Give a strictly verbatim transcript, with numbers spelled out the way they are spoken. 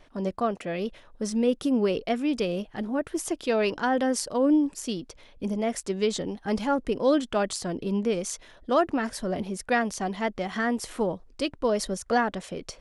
on the contrary, was making way every day, and what with securing Alda's own seat in the next division and helping old Dodgson in this, Lord Maxwell and his grandson had their hands full. Dick Boyce was glad of it.